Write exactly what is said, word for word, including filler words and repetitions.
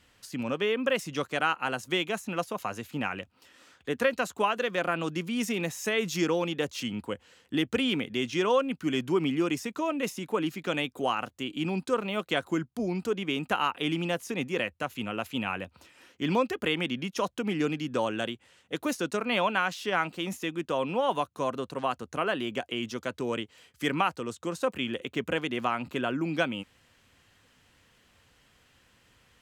Il prossimo novembre si giocherà a Las Vegas nella sua fase finale. Le trenta squadre verranno divise in sei gironi da cinque. Le prime dei gironi più le due migliori seconde si qualificano ai quarti, in un torneo che a quel punto diventa a eliminazione diretta fino alla finale. Il montepremi è di diciotto milioni di dollari e questo torneo nasce anche in seguito a un nuovo accordo trovato tra la Lega e i giocatori, firmato lo scorso aprile e che prevedeva anche l'allungamento